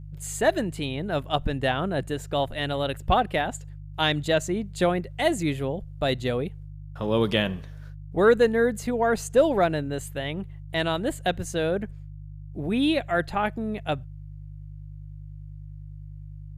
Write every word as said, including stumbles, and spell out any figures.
seventeen of Up and Down, a Disc Golf Analytics podcast. I'm Jesse, joined as usual by Joey. Hello again. We're the nerds who are still running this thing, and on this episode, we are talking about